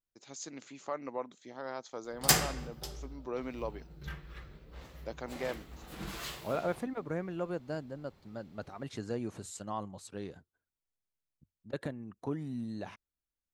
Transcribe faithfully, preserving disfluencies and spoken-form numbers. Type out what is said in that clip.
تحس ان في فن برضه، في حاجه هادفه، زي مثلا فيلم ابراهيم الابيض ده كان جامد. هو لا، فيلم ابراهيم الابيض ده ده ما ما ما اتعملش زيه في الصناعه المصريه. ده كان كل